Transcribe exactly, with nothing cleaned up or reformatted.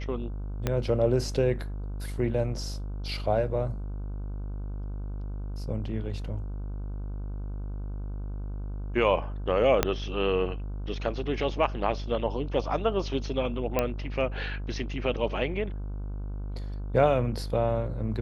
schon. Ja, Journalistik, Freelance, Schreiber. So in die Richtung. Ja, naja, das, äh, das kannst du durchaus machen. Hast du da noch irgendwas anderes? Willst du da noch mal ein tiefer, bisschen tiefer drauf eingehen? Ja, und zwar ähm,